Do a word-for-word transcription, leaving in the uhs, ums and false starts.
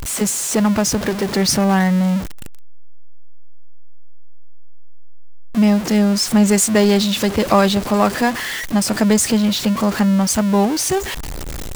Você não passou protetor solar, né? Meu Deus, mas esse daí a gente vai ter... Ó, já coloca na sua cabeça que a gente tem que colocar na nossa bolsa.